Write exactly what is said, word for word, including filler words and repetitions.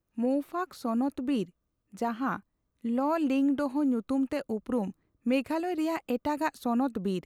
ᱢᱚᱣᱯᱷᱟᱠ ᱥᱚᱱᱚᱛ ᱵᱤᱨ, ᱡᱟᱦᱟᱸ ᱞᱚ ᱞᱤᱝᱰᱳᱦ ᱧᱩᱛᱩᱢ ᱛᱮ ᱩᱯᱨᱩᱢ, ᱢᱮᱜᱷᱟᱞᱚᱭ ᱨᱮᱭᱟᱜ ᱮᱴᱟᱜᱟᱜ ᱥᱚᱱᱚᱛ ᱵᱤᱨ ᱾